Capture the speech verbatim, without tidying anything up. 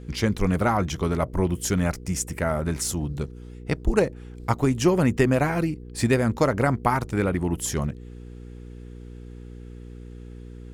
il centro nevralgico della produzione artistica del Sud. Eppure a quei giovani temerari si deve ancora gran parte della rivoluzione.